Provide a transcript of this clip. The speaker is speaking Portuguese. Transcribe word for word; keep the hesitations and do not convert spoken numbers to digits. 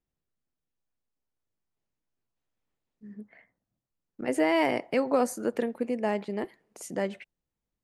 Mas é, eu gosto da tranquilidade, né? De cidade pequena.